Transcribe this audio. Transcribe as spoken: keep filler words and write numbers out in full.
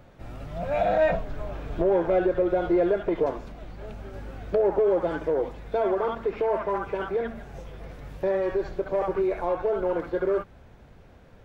More valuable than the Olympic ones. More gold than throws. Now we're on to the short-term champion. Uh, this is the property of well-known exhibitor.